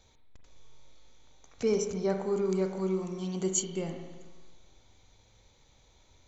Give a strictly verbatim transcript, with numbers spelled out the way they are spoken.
песня я курю я курю мне не до тебя